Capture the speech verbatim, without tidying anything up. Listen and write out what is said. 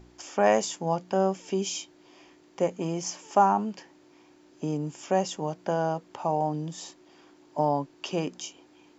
freshwater fish that is farmed in freshwater ponds or cages